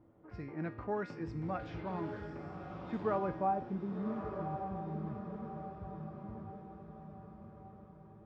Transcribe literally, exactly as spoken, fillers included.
See, and of course is much stronger. Super Alloy five can be used